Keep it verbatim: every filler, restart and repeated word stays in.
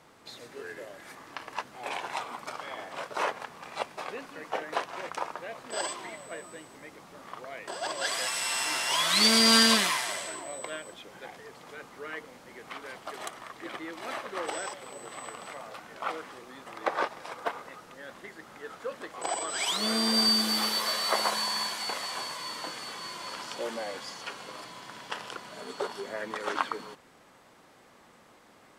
This is turning quick. That's more speed pipe thing to make it turn right. All that, it's that drag when you get do that. If it wants to go left a little bit more, of course, it'll easily. Yeah, it takes a, it still takes a lot of time. So nice. Have a good behind you too.